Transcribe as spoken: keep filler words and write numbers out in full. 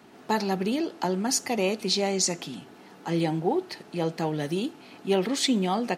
Per l'abril el mascaret ja és aquí, el llengut i el teuladí i el rossinyol de